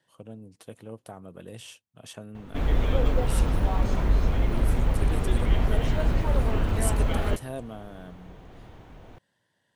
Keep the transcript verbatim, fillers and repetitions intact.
مؤخرا التراك اللي هو بتاع ما بلاش عشان السكت بتاعتها ما